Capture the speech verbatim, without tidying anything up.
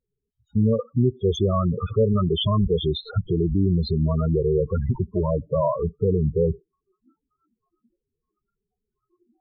No nyt tosiaan Fernando Santosista tuli viimeisin manageri, joka niin puhaltaa pelin pois.